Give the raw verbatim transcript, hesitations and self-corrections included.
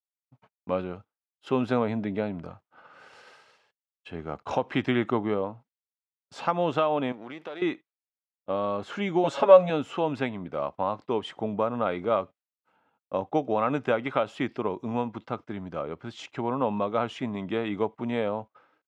맞아요. 수험생활 힘든 게 아닙니다. 저희가 커피 드릴 거고요. 삼오사오 님 우리 딸이 어 수리고 삼 학년 수험생입니다. 방학도 없이 공부하는 아이가 어 꼭 원하는 대학에 갈 수 있도록 응원 부탁드립니다. 옆에서 지켜보는 엄마가 할 수 있는 게 이것뿐이에요.